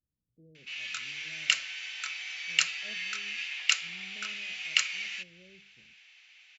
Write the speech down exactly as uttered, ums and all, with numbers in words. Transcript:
being of love, and every manner of operation